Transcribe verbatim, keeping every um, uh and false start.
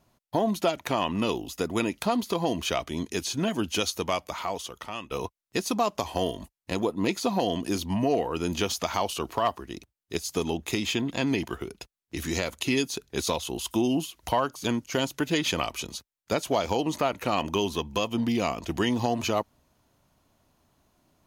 Homes dot com knows that when it comes to home shopping, it's never just about the house or condo. It's about the home. And what makes a home is more than just the house or property. It's the location and neighborhood. If you have kids, it's also schools, parks, and transportation options. That's why Homes dot com goes above and beyond to bring home shopping